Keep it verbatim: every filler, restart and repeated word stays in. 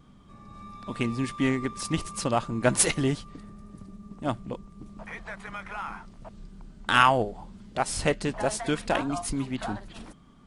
Okay, in diesem Spiel gibt es nichts zu lachen, ganz ehrlich. Ja, lo Hinterzimmer klar. Au. Das hätte, das dürfte eigentlich ziemlich wehtun.